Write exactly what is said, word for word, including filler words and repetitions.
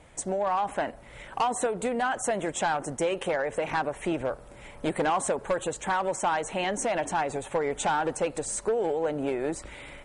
more often. Also, do not send your child to daycare if they have a fever. You can also purchase travel-size hand sanitizers for your child to take to school and use.